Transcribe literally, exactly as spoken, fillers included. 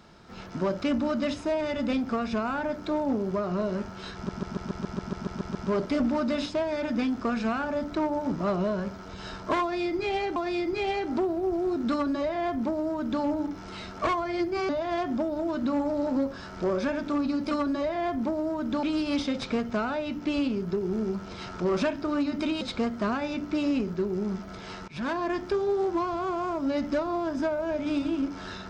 бо ти будеш серденько жартувати, бо ти будеш серденько жартувати. Ой, не, ой, не буду, не буду, ой, не буду, пожартую, то не буду, трішечки та й піду, пожартую трішки та й піду. Жартували до зорі,